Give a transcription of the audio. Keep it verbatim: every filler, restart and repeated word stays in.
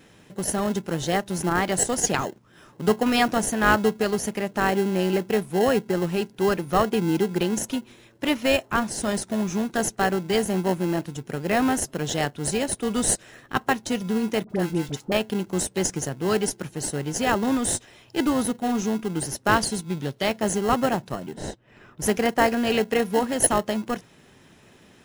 execução de projetos na área social. O documento assinado pelo secretário Ney Leprevaux e pelo reitor Valdemiro Grensky prevê ações conjuntas para o desenvolvimento de programas, projetos e estudos a partir do intercâmbio de técnicos, pesquisadores, professores e alunos e do uso conjunto dos espaços, bibliotecas e laboratórios. O secretário Ney Leprevaux ressalta a importância